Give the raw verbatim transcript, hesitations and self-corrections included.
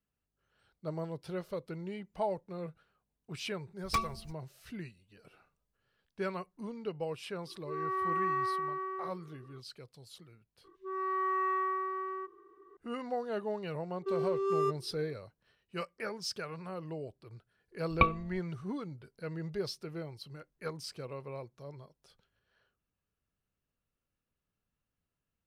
När man har träffat en ny partner och känt nästan som man flyger. Denna underbar känsla av eufori som man aldrig vill ska ta slut. Hur många gånger har man inte hört någon säga: jag älskar den här låten. Eller min hund är min bästa vän som jag älskar över allt annat.